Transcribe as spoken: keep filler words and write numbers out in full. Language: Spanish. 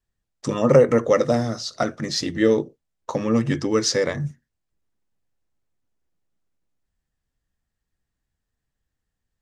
¿Tú no re- recuerdas al principio cómo los youtubers eran?